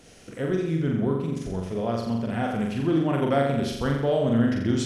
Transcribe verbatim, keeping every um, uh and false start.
But everything you've been working for for the last month and a half, and if you really want to go back into spring ball when they're introducing